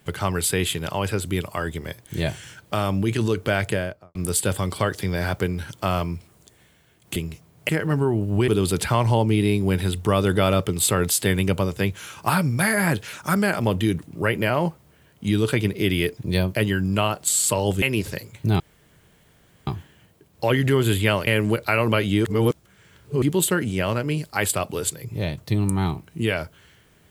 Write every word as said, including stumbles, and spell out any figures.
a conversation. It always has to be an argument. Yeah. Um, we could look back at um, the Stephon Clark thing that happened. Um, I can't remember which, but it was a town hall meeting when his brother got up and started standing up on the thing. I'm mad. I'm mad. I'm like, dude, right now, you look like an idiot. Yep. And you're not solving anything. No. no. All you're doing is just yelling. And wh- I don't know about you. When people start yelling at me, I stop listening. Yeah, tune them out. Yeah.